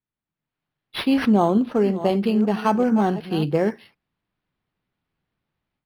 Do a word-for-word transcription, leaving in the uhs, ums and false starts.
She is known for inventing the Haberman feeder